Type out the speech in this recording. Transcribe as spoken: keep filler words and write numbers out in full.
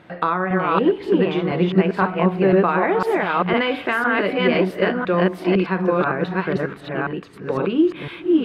R N A, so the genetic makeup of the virus, and they found that yes, that dogs did have the virus present in its body.